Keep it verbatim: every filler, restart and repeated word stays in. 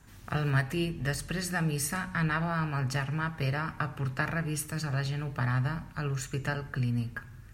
Al matí, després de missa, anava amb el germà Pere a portar revistes a la gent operada a l'Hospital Clínic.